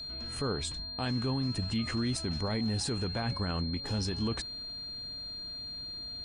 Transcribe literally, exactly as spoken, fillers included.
First, I'm going to decrease the brightness of the background because it looks